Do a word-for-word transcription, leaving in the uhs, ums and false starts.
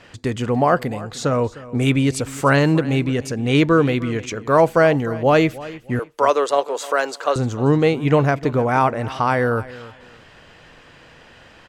digital marketing. So maybe it's a friend, maybe it's a neighbor, maybe it's your girlfriend, your wife, your brother's, uncle's, friend's, cousin's roommate. You don't have to go out and hire